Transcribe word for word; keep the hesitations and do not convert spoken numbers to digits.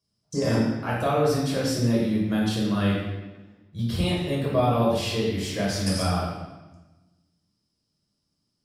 Yeah. And I thought it was interesting that you'd mentioned, like, you can't think about all the shit you're stressing about